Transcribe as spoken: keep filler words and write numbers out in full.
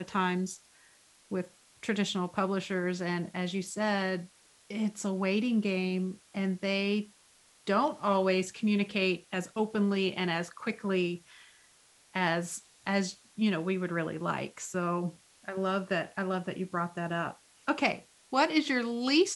of times with traditional publishers. And as you said, it's a waiting game, and they don't always communicate as openly and as quickly as, as, you know, we would really like. So I love that. I love that you brought that up. Okay. What is your least